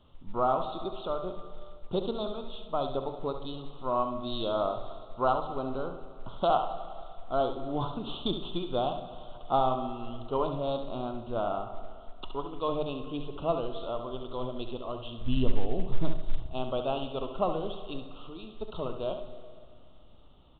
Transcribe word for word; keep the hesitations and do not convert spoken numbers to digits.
browse to get started. Pick an image by double clicking from the uh, browse window. Alright, once you do that, um, go ahead and uh, we're going to go ahead and increase the colors. Uh, we're going to go ahead and make it R G B-able. And by that you go to colors, increase the color depth.